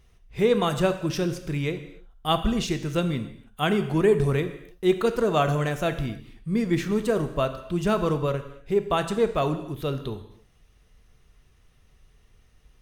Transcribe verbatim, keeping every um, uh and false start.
हे माझ्या कुशल स्त्रिये, आपली शेतजमीन आणि गुरेढोरे एकत्र वाढवण्यासाठी मी विष्णूच्या रूपात तुझ्याबरोबर हे पाचवे पाऊल उचलतो.